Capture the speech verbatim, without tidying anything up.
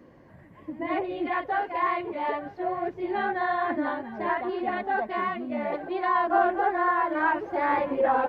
Megírjátok engem Szószilonának, csak írjátok engem Virágorgonának, Szentvirág.